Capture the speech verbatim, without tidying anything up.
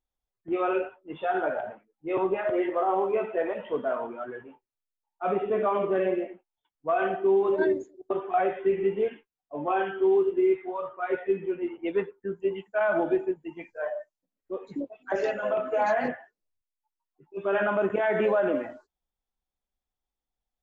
ये वाला निशान लगा देंगे। ये हो गया एट बड़ा हो गया, सेवन छोटा हो गया ऑलरेडी। अब इस पे काउंट करेंगे one two three four five six digit, one two three four five six जो ये भी सिक्स डिजिट का है, वो भी सिक्स डिजिट का है। तो इसमें पहले नंबर क्या है, इसमें पहला नंबर क्या है डी वाले में